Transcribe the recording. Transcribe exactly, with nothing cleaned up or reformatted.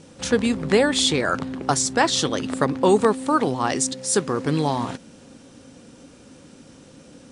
contribute their share, especially from over-fertilized suburban lawns.